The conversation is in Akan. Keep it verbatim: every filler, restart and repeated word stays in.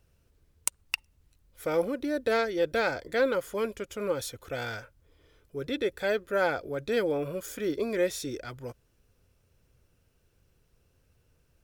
Fa ahodeɛ da yɛda a Ghanafoɔ ntoto no ase koraa. Wɔdi de kae berɛ a wɔde wɔn ho firi Ngresi aborɔ.